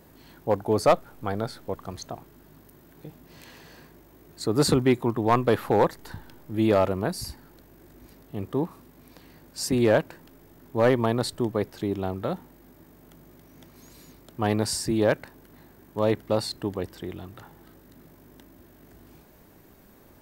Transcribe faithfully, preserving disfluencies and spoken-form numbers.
what goes up minus what comes down. Okay. So, this will be equal to one by fourth V R M S into C at y minus two by three lambda minus C at y plus two by three lambda.